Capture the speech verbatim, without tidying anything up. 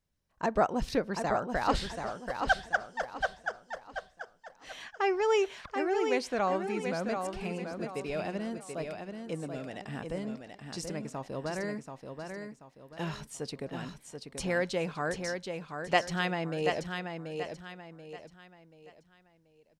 I brought leftover sauerkraut. sauerkraut. I really, I really, I really wish that all really of these moments came with video, video evidence, video like evidence, in the like moment it happened, moment it happened, just to make us all feel better. Just to make us all feel better. Oh, it's such a good one. Oh, it's such a good Tara one. J. Hart. Tara J. Hart. That time I made. That time I made. That time I made. That time I made.